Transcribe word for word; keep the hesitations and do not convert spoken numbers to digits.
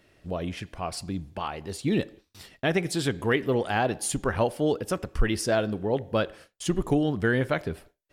why you should possibly buy this unit. And I think it's just a great little ad. It's super helpful. It's not the prettiest ad in the world, but super cool and very effective.